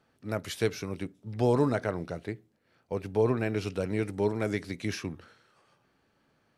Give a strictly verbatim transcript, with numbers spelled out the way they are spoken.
να πιστέψουν ότι μπορούν να κάνουν κάτι, ότι μπορούν να είναι ζωντανοί, ότι μπορούν να διεκδικήσουν